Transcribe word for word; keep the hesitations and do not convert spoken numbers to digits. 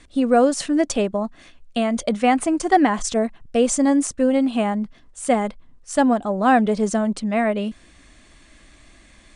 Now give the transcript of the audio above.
He rose from the table and, advancing to the master, basin and spoon in hand, said, somewhat alarmed at his own temerity,